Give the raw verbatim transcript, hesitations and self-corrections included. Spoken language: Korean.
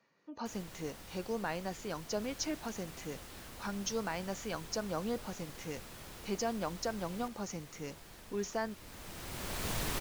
영 퍼센트, 대구 마이너스 영 점 일칠 퍼센트, 광주 마이너스 영 점 영일 퍼센트, 대전 영 점 영영 퍼센트, 울산